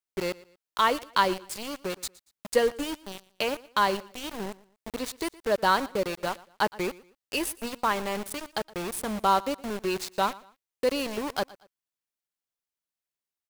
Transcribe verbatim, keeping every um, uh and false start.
ਆਈ ਆਈ ਜੀ ਵਿੱਚ ਜਲਦੀ ਹੀ ਐਨ ਆਈ ਟੀ ਨੂੰ ਦ੍ਰਿਸ਼ਟਿਤ ਪ੍ਰਦਾਨ ਕਰੇਗਾ ਅਤੇ ਇਸ ਦੀ ਫਾਈਨੈਂਸਿੰਗ ਅਤੇ ਸੰਭਾਵਿਤ ਨਿਵੇਸ਼ਕਾਂ, ਘਰੇਲੂ ਅਤੇ